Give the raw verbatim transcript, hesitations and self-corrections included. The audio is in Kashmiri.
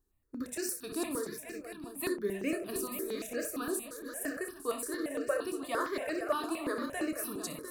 بہٕ چھُس فِکر منٛد زِ بلڈنگ ایسوسیشنس منٛز سخت فٲصلہٕ نِنہٕ پتہٕ کیٛاہ ہٮ۪کن باقی مےٚ متعلق سوٗنچِتھ۔